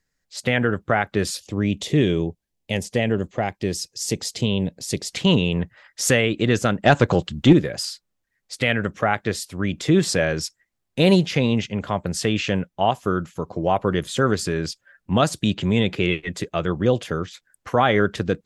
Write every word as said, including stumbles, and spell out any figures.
Standard of Practice three two and Standard of Practice sixteen sixteen say it is unethical to do this. Standard of Practice three two says any change in compensation offered for cooperative services must be communicated to other realtors prior to the